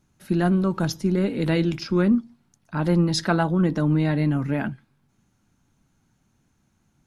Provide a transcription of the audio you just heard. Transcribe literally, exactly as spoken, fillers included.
Philando Castile erail zuen haren neska-lagun eta umearen aurrean.